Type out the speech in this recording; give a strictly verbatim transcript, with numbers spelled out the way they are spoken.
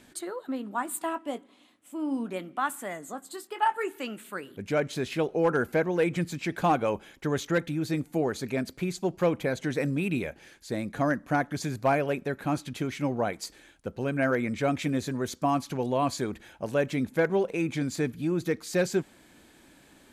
too? I mean, why stop at food and buses? Let's just give everything free. The judge says she'll order federal agents in Chicago to restrict using force against peaceful protesters and media, saying current practices violate their constitutional rights. The preliminary injunction is in response to a lawsuit alleging federal agents have used excessive